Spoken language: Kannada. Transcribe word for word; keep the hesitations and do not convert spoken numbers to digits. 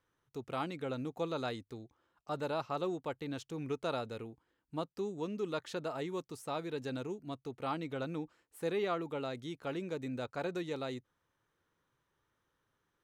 ಪ್ರಾಣಿಗಳನ್ನು ಕೊಲ್ಲಲಾಯಿತು, ಅದರ ಹಲವು ಪಟ್ಟಿನಷ್ಟು ಮೃತರಾದರು, ಮತ್ತು ಒಂದು ಲಕ್ಷದ ಐವತ್ತು ಸಾವಿರ ಜನರು ಮತ್ತು ಪ್ರಾಣಿಗಳನ್ನು ಸೆರೆಯಾಳುಗಳಾಗಿ ಕಳಿಂಗದಿಂದ ಕರೆದೊಯ್ಯಲಾಯಿತು.